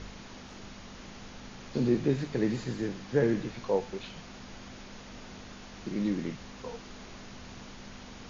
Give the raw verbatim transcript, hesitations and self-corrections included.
So basically, this is a very difficult question. Really, really difficult.